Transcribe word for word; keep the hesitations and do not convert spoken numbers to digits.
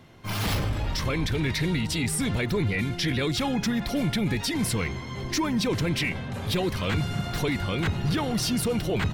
传承了陈李济四百多年治疗腰椎痛症的精髓，专药专治腰疼、腿疼、腰膝酸痛，